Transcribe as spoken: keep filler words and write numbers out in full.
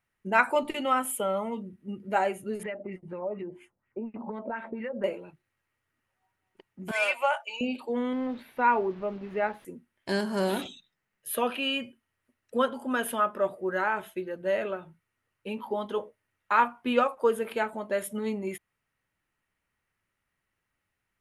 Na continuação das, dos episódios, encontra a filha dela, viva e com saúde, vamos dizer assim. Aham. Só que quando começam a procurar a filha dela, encontram a pior coisa que acontece no início.